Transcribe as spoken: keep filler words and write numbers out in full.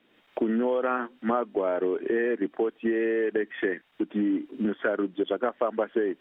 kunyora magwaro eripoti yeelection kuti musarudzo zvakafamba sei.